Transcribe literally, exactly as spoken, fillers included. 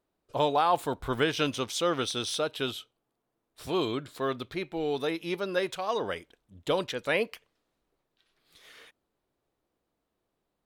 allow for provisions of services such as food for the people they even they tolerate, don't you think?